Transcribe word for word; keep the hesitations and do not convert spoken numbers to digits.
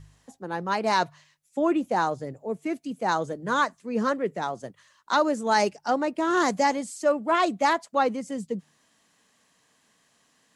I might have forty thousand or fifty thousand, not three hundred thousand. I was like, oh my God, that is so right. That's why this is the